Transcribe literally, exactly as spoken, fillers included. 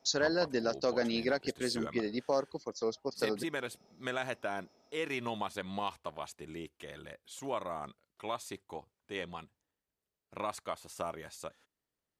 sorella della toga nigra che prese un piede di porco forzò lo sportello. Siinä mielessä me lähdetään erinomaisen mahtavasti liikkeelle suoraan klassikko-teeman raskaassa sarjassa.